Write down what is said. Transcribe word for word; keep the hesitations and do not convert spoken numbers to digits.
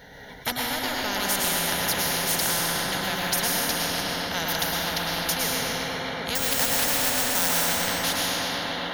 And another body scan that was released on November seventeenth of twenty twenty-two, it was evidence of a body